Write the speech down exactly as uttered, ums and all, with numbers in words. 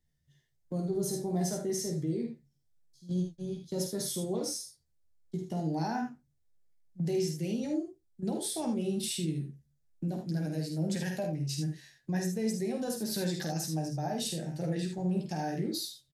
quando você começa a perceber que, que as pessoas que estão lá desdenham não somente, não, na verdade não diretamente, né, mas desdenham das pessoas de classe mais baixa através de comentários